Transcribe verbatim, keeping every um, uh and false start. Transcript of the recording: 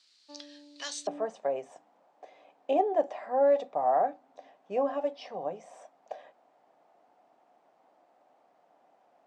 That's the first phrase. In the third bar, you have a choice